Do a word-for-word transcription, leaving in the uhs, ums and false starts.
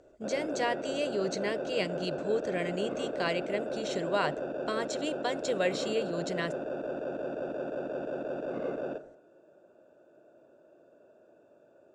जनजातीय योजना के अंगीभूत रणनीति कार्यक्रम की शुरुआत पांचवी पंचवर्षीय योजना